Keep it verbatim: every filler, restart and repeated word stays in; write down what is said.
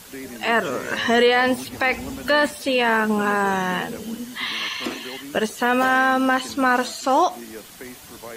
R. Harian Spek Kesiangan bersama Mas Marso